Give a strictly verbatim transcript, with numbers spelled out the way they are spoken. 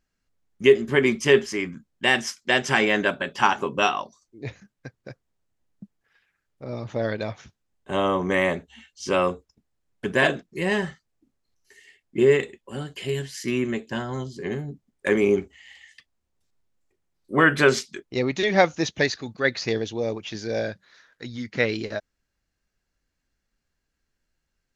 getting pretty tipsy. That's that's how you end up at Taco Bell. Oh, fair enough. Oh man. So, but that, yeah, yeah. Well, K F C, McDonald's. I mean, we're just yeah. We do have this place called Greg's here as well, which is a a U K. Uh,